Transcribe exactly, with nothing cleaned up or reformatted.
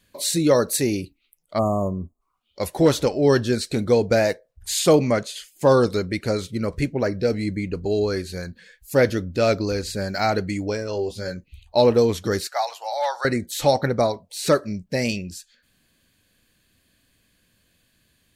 C R T, um, of course, the origins can go back so much further because, you know, people like W B Du Bois and Frederick Douglass and Ida B. Wells and all of those great scholars were already talking about certain things.